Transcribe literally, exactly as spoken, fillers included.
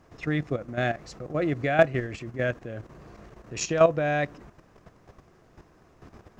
three foot max. But what you've got here is you've got the, the shell back